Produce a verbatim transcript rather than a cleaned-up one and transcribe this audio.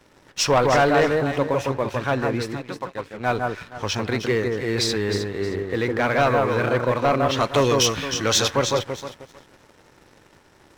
su alcalde junto con su concejal de distrito, porque al final José Enrique es eh, el encargado de recordarnos a todos los esfuerzos